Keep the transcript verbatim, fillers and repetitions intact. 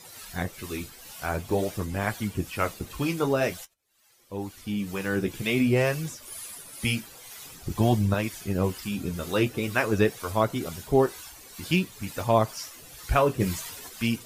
actually. Uh, goal from Matthew Tkachuk between the legs. O T winner. The Canadiens beat the Golden Knights in O T in the late game. That was it for hockey on the court. The Heat beat the Hawks. Pelicans beat